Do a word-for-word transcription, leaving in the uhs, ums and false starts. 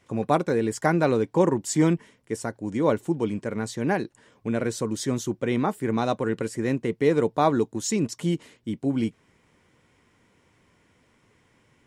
como parte del escándalo de corrupción que sacudió al fútbol internacional. Una resolución suprema firmada por el presidente Pedro Pablo Kuczynski y publicada